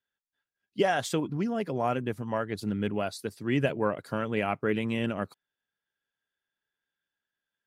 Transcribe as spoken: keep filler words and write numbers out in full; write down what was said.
Yeah, so we like a lot of different markets in the Midwest. The three that we're currently operating in are